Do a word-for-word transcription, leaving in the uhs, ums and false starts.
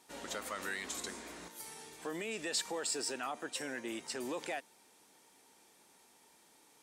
which I find very interesting. For me, this course is an opportunity to look at